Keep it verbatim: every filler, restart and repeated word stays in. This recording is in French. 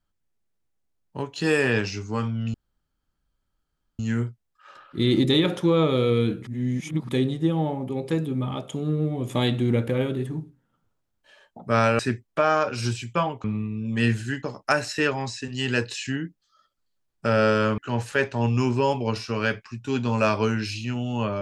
Ok, je vois mi- mieux. Et, et d'ailleurs, toi, euh, tu as une idée en, en tête de marathon, enfin, et de la période et tout? Bah, c'est pas, je suis pas encore, mais vu encore assez renseigné là-dessus, euh, qu'en fait, en novembre, je serais plutôt dans la région. euh,